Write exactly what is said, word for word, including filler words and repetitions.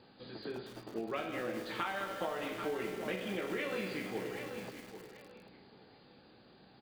will run your entire party for you, making it real easy for you.